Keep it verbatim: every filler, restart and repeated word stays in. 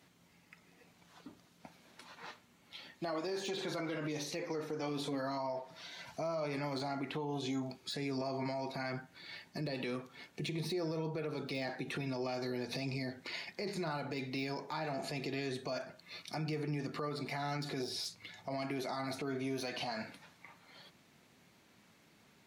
Now with this, just because I'm going to be a stickler for those who are all, oh, you know, Zombie Tools, you say you love them all the time, and I do. But you can see a little bit of a gap between the leather and the thing here. It's not a big deal. I don't think it is, but I'm giving you the pros and cons because I want to do as honest a review as I can.